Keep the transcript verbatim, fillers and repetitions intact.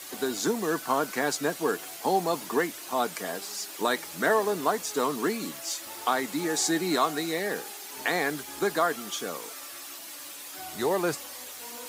The Zoomer Podcast Network, home of great podcasts like Marilyn Lightstone Reads, Idea City on the Air, and The Garden Show. You're listening.